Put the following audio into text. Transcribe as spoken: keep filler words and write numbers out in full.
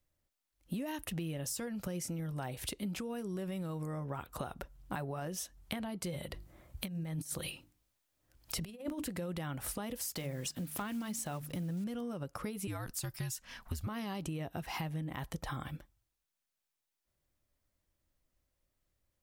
You have to be at a certain place in your life to enjoy living over a rock club. I was, and I did, immensely. To be able to go down a flight of stairs and find myself in the middle of a crazy art circus was my idea of heaven at the time.